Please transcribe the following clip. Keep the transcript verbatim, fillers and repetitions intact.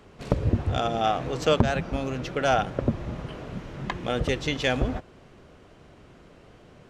ఉత్సవ కార్యక్రమం గురించి కూడా మనం చర్చించాము.